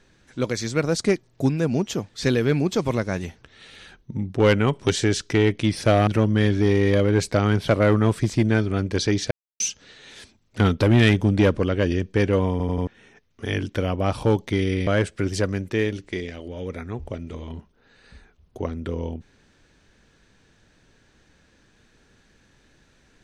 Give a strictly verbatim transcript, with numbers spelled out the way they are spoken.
Lo que sí es verdad es que cunde mucho, se le ve mucho por la calle. Bueno, pues es que quizá síndrome de haber estado encerrado en una oficina durante seis años, bueno, también hay cundía por la calle, pero el trabajo que va es precisamente el que hago ahora, ¿no? Cuando, cuando